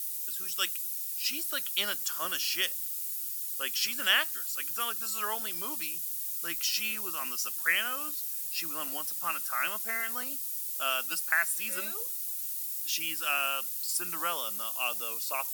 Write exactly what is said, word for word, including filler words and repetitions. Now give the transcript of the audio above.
who's like, she's like in a ton of shit. Like, she's an actress. Like, it's not like this is her only movie. Like, she was on The Sopranos. She was on Once Upon a Time, apparently. Uh, this past season. Who? She's uh, Cinderella in the, uh, the soft